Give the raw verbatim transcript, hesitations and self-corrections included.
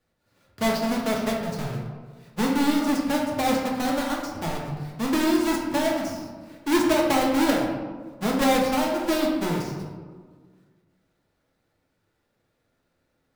Brauchst du nicht erschrecken sein. Wenn du Jesus kennst, brauchst du keine Angst haben. Wenn du Jesus kennst, ist er bei dir. Wenn du auf seinem Weg bist.